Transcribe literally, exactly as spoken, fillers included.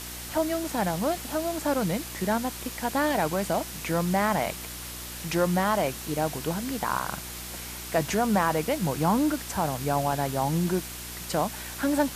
형용사랑은 형용사로는 드라마틱하다라고 해서 dramatic, dramatic이라고도 합니다. 그러니까 dramatic은 뭐 연극처럼 영화나 연극, 그쵸? 항상